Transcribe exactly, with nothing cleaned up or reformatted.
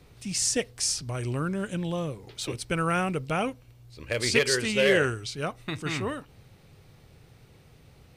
fifty-six by Lerner and Lowe. So it's been around about some heavy hitters there. sixty years. Yeah, for sure.